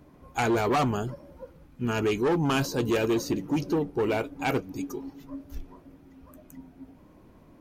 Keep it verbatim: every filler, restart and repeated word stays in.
Alabama navegó más allá del Circuito Polar Ártico.